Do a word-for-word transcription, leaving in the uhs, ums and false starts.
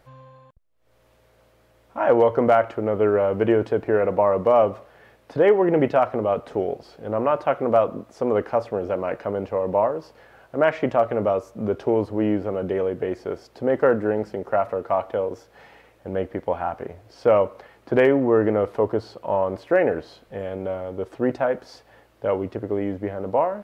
Hi, welcome back to another uh, video tip here at A Bar Above. Today we're going to be talking about tools, and I'm not talking about some of the customers that might come into our bars. I'm actually talking about the tools we use on a daily basis to make our drinks and craft our cocktails and make people happy. So today we're going to focus on strainers and uh, the three types that we typically use behind the bar